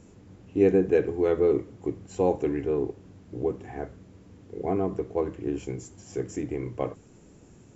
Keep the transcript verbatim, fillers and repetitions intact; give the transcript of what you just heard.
He added that whoever could solve the riddle would have one of the qualifications to succeed him but